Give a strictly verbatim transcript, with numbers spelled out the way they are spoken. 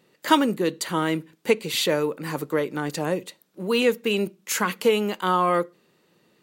Come in good time, pick a show and have a great night out. We have been tracking our